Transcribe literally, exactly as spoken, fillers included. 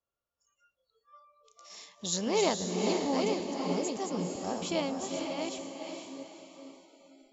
жены рядом не будет, мы с тобой пообщаемся.